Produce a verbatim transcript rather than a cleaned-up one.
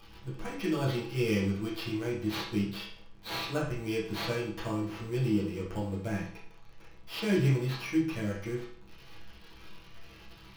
The patronising air with which he made this speech, slapping me at the same time familiarly upon the back, showed him in his true character